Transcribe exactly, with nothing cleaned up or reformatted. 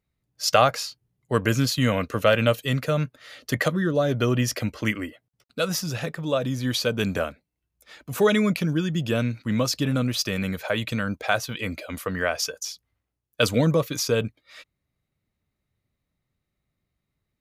Stocks or business you own provide enough income to cover your liabilities completely. Now, this is a heck of a lot easier said than done. Before anyone can really begin, we must get an understanding of how you can earn passive income from your assets. As Warren Buffett said,